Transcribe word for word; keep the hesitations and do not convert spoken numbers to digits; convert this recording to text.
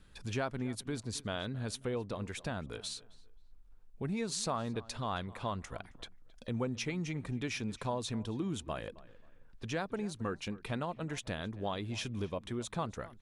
The Japanese businessman has failed to understand this. When he has signed a time contract, and when changing conditions cause him to lose by it, the Japanese merchant cannot understand why he should live up to his contract.